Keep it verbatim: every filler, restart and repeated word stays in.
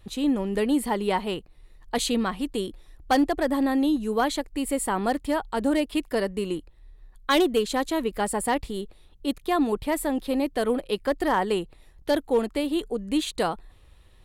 ची नोंदणी झाली आहे, अशी माहिती पंतप्रधानांनी युवा शक्तीचे सामर्थ्य अधोरेखित करत दिली आणि देशाच्या विकासासाठी इतक्या मोठ्या संख्येने तरुण एकत्र आले तर कोणतेही उद्दिष्ट